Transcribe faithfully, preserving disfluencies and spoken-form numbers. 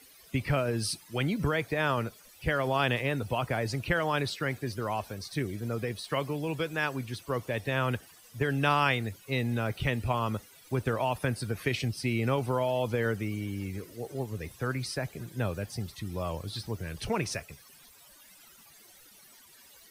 because when you break down Carolina and the Buckeyes, and Carolina's strength is their offense too, even though they've struggled a little bit in that. We just broke that down. They're nine in uh, Ken Pom with their offensive efficiency, and overall they're the, what, what were they, thirty-second? No, that seems too low. I was just looking at it. twenty-second.